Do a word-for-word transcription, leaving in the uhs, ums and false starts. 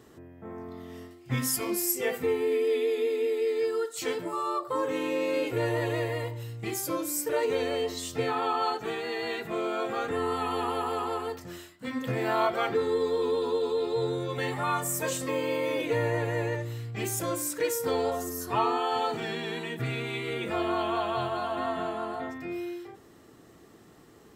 Isus e viu, ce bucurie, Isus trăiește adevărat. Întreaga lume a să știe, Isus Hristos a înviat.